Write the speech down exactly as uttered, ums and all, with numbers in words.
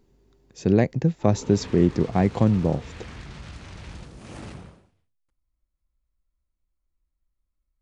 select the fastest way to Icon Loft.